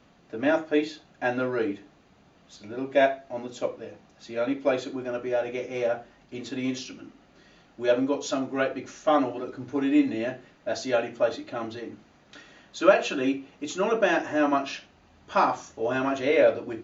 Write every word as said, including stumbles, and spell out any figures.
the mouthpiece and the reed. It's a little gap on the top there. It's the only place that we're going to be able to get air into the instrument. We haven't got some great big funnel that can put it in there. That's the only place it comes in. So actually, it's not about how much puff or how much air that we